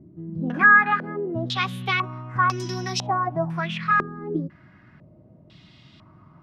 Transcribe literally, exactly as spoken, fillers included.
کنار هم نشستن، خندون و شاد و خوشحال.